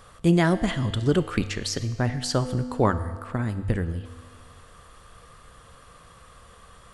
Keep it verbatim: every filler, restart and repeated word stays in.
They now beheld a little creature sitting by herself in a corner and crying bitterly.